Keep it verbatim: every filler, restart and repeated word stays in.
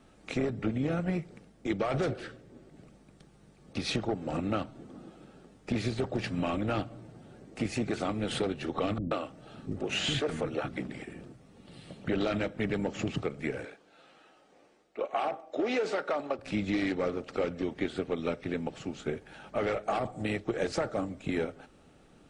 कि दुनिया में इबादत, किसी को मानना, किसी से कुछ मांगना, किसी के सामने सर झुकाना, वो सिर्फ अल्लाह के लिए है, ये अल्लाह ने अपने लिए मखसूस कर दिया है। तो आप कोई ऐसा काम मत कीजिए इबादत का जो कि सिर्फ अल्लाह के लिए मखसूस है। अगर आपने कोई ऐसा काम किया